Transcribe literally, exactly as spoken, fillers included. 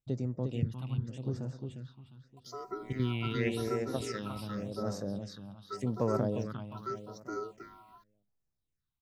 de tiempo que me está poniendo excusas. Y no sé, no sé, no sé. Estoy un poco rayado.